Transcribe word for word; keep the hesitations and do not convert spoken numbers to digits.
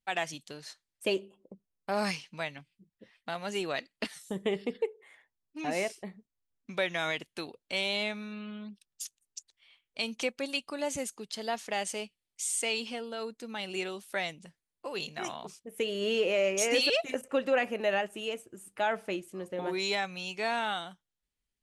Parásitos. Sí. Ay, bueno, vamos igual. A ver. Bueno, a ver tú. em, ¿en qué película se escucha la frase Say hello to my little friend? Uy, no. Sí, eh, eso ¿Sí? sí es cultura general, sí, es Scarface, si no estoy mal. Uy, amiga.